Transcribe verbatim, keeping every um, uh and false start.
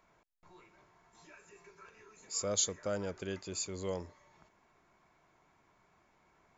саша таня третий сезон